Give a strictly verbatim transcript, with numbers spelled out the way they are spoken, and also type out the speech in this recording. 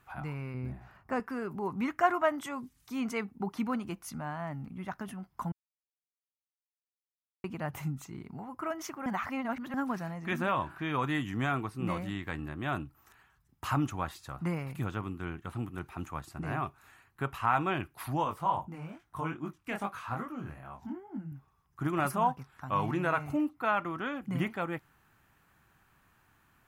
봐요. 네. 네. 그러니까 그 뭐 밀가루 반죽이 이제 뭐 기본이겠지만 약간 좀 건 이라든지 뭐 그런 식으로 나가기 힘들한 거잖아요. 지금. 그래서요. 그 어디에 유명한 것은 네. 어디가 있냐면 밤 좋아하시죠. 네. 특히 여자분들, 여성분들 밤 좋아하시잖아요. 네. 그 밤을 구워서 네. 그걸 으깨서 가루를 내요. 음. 그리고 나서 어, 우리나라 콩가루를 네. 밀가루에